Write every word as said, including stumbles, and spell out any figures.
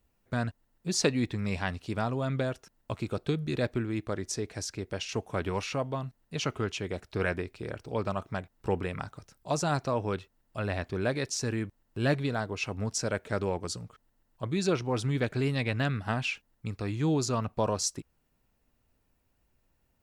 összegyűjtünk néhány kiváló embert, akik a többi repülőipari céghez képest sokkal gyorsabban és a költségek töredékéért oldanak meg problémákat. Azáltal, hogy a lehető legegyszerűbb, legvilágosabb módszerekkel dolgozunk. A bűzösborz művek lényege nem más, mint a józan paraszti